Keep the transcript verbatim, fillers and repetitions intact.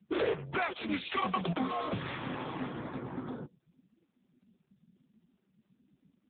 Back to the sky.